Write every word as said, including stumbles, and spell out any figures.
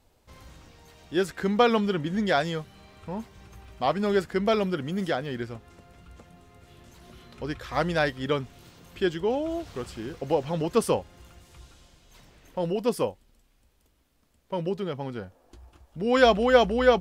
이래서 금발놈들은 믿는 게 아니요. 어? 마비노기에서 금발놈들은 믿는 게 아니야. 이래서 어디 감히 나에게 이런 피해주고. 그렇지. 어 뭐야 방금 못 떴어. 방금 못 떴어. 방금 못 뜬 거야 방금 전에. 뭐야 뭐야 뭐야